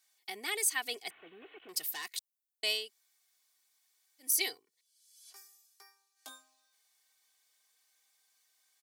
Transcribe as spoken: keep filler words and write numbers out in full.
and that is having a significant effect on what they consume.